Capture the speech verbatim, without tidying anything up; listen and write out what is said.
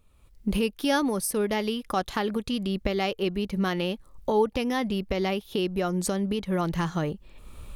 ঢেকীয়া, মচুৰ দালি, কঠালগুটি দি পেলাই এবিধ মানে ঔটেঙা দি পেলাই সেই ব্যঞ্জনবিধ ৰন্ধা হয়